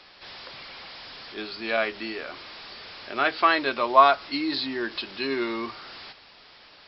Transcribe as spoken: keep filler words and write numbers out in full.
is the idea. And I find it a lot easier to do